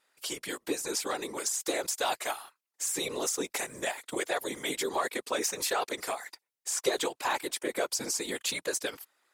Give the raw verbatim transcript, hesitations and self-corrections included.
Keep your business running with Stamps dot com. Seamlessly connect with every major marketplace and shopping cart. Schedule package pickups and see your cheapest and